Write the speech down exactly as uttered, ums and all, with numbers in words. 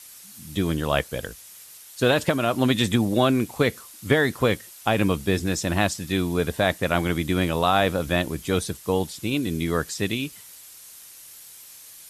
doing your life better. So that's coming up. Let me just do one quick, very quick item of business, and it has to do with the fact that I'm going to be doing a live event with Joseph Goldstein in New York City